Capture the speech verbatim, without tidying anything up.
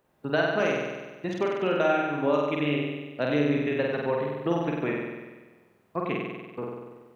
So that's why this particular diagram will work in a, earlier we did that about in no frequency. Okay, so